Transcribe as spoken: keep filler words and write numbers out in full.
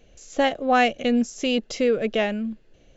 set white in C two again.